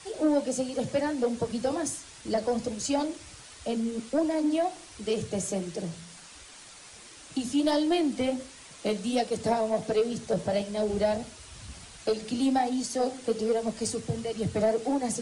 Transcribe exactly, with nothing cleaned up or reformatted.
Hubo que seguir esperando un poquito más la construcción en un año de este centro. Y finalmente, el día que estábamos previstos para inaugurar, el clima hizo que tuviéramos que suspender y esperar una semana.